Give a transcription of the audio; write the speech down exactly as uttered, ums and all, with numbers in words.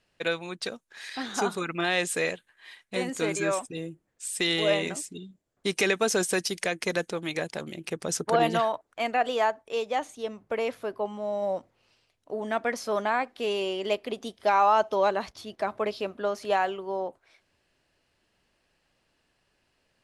pero mucho su Ajá. forma de ser. En Entonces, serio. sí, sí, Bueno. sí. ¿Y qué le pasó a esta chica que era tu amiga también? ¿Qué pasó con ella? Bueno, en realidad ella siempre fue como una persona que le criticaba a todas las chicas, por ejemplo, si algo